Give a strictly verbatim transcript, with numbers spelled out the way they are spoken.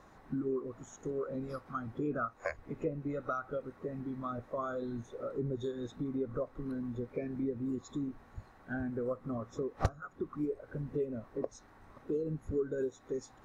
load or to store any of my data. It can be a backup, it can be my files, uh, images, P D F documents, it can be a V H D and whatnot. So I have to create a container. Its parent folder is test